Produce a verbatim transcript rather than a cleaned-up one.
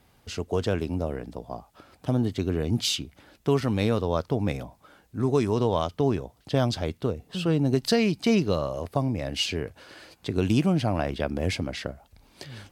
是国家领导人的话，他们的这个人气都是没有的话都没有，如果有的话都有，这样才对。所以那个这这个方面是这个理论上来讲没什么事儿。